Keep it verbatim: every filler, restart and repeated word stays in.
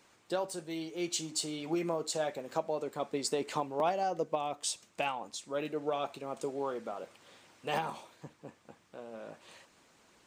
Delta V, H E T, WeMoTech, and a couple other companies, they come right out of the box, balanced, ready to rock. You don't have to worry about it. Now, uh,